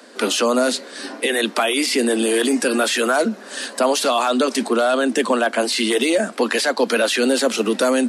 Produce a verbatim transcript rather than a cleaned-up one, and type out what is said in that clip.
personas en el país y en el nivel internacional. Estamos trabajando articuladamente con la Cancillería porque esa cooperación es absolutamente